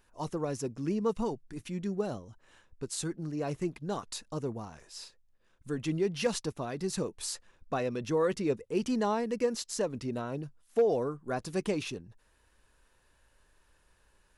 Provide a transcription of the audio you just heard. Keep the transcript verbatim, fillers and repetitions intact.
authorize a gleam of hope if you do well, but certainly I think not otherwise. Virginia justified his hopes by a majority of eighty-nine against seventy-nine for ratification.